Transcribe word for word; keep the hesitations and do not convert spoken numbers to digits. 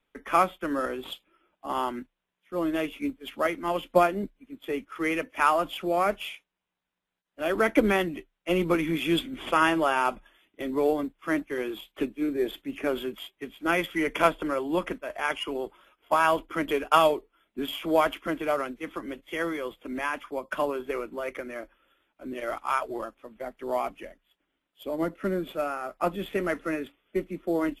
customers, um, it's really nice. You can just right mouse button. You can say create a palette swatch. And I recommend anybody who's using SignLab and Roland printers to do this, because it's it's nice for your customer to look at the actual files printed out, this swatch printed out on different materials to match what colors they would like on their on their artwork for vector objects. So my printers, uh, I'll just say my printer is fifty-four inch